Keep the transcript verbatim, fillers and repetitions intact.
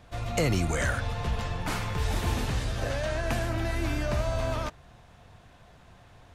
anywhere.